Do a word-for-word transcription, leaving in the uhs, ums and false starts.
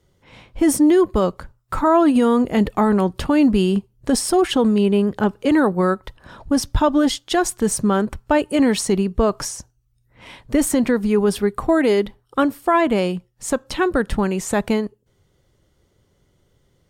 His new book, Carl Jung and Arnold Toynbee, The Social Meaning of Innerworked, was published just this month by Inner City Books. This interview was recorded on Friday, September twenty-second,